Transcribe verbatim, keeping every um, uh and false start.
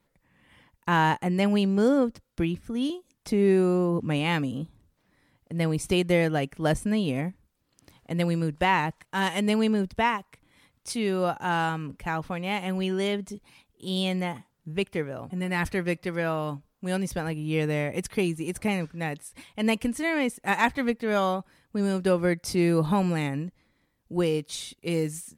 Uh, and then we moved briefly to Miami. And then we stayed there like less than a year. And then we moved back. Uh, and then we moved back to um, California. And we lived in Victorville. And then after Victorville, we only spent like a year there. It's crazy. It's kind of nuts. And then consider my, uh, after Victorville, we moved over to Homeland, which is